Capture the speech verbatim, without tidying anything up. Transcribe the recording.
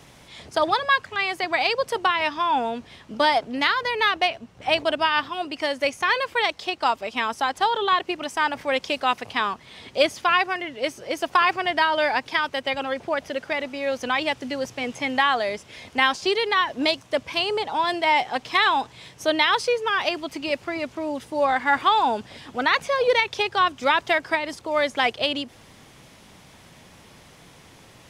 So one of my clients, they were able to buy a home, but now they're not able to buy a home because they signed up for that kickoff account. So I told a lot of people to sign up for the kickoff account. It's five hundred. It's it's a five hundred dollar account that they're going to report to the credit bureaus, and all you have to do is spend ten dollars. Now she did not make the payment on that account, so now she's not able to get pre-approved for her home. When I tell you that kickoff dropped her credit scores like eighty.